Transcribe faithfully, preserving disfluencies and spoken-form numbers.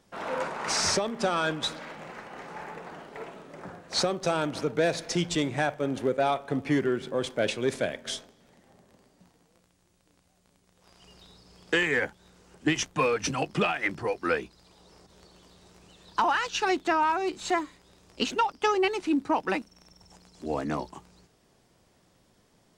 Sometimes, sometimes the best teaching happens without computers or special effects. Here, this bird's not playing properly. Oh, actually, Dio, it's, uh, it's not doing anything properly. Why not?